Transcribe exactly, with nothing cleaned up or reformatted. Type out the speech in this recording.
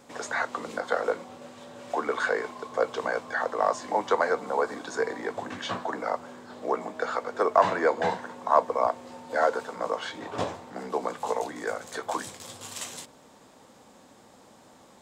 تستحق منا فعلا كل الخير، فجماهير اتحاد العاصمة وجماهير النوادي الجزائرية كلها والمنتخبات. الأمر يمر عبر إعادة النظر في المنظومة الكروية ككل.